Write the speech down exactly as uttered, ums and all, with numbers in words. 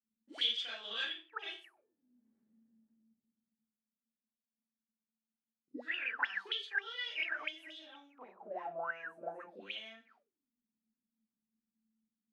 Sente calor, mas... Sente calor, eu vou exagerar um pouco, né, mas aqui é...